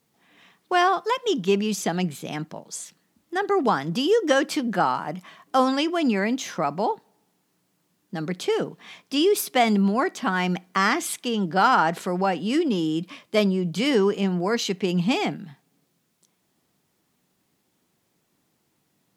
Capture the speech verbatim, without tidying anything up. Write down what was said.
Well, let me give you some examples. Number one, do you go to God only when you're in trouble? Number two, do you spend more time asking God for what you need than you do in worshiping Him?